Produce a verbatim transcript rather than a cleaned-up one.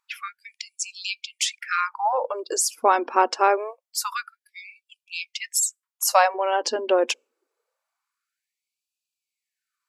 Die Volkshütin, sie lebt in Chicago und ist vor ein paar Tagen zurückgekommen und lebt jetzt zwei Monate in Deutschland.